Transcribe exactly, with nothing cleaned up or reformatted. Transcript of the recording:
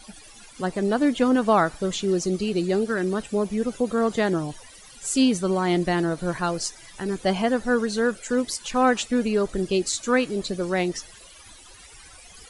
like another Joan of Arc, though she was indeed a younger and much more beautiful girl general, seized the lion banner of her house, and at the head of her reserve troops charged through the open gate straight into the ranks